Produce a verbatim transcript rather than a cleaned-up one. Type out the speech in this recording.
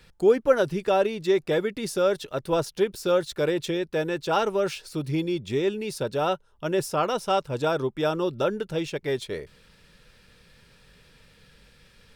કોઈપણ અધિકારી જે કેવિટી સર્ચ અથવા સ્ટ્રીપ સર્ચ કરે છે તેને ચાર વર્ષ સુધીની જેલની સજા અને સાડા સાત હજાર રૂપિયાનો દંડ થઈ શકે છે.